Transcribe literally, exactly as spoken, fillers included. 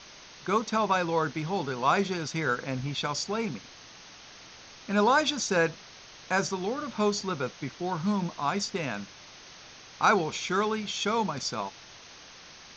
Go tell thy Lord, behold, Elijah is here, and he shall slay me. And Elijah said, As the Lord of hosts liveth, before whom I stand, I will surely show myself